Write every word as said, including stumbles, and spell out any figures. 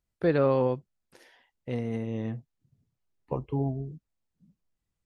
pero eh, por tu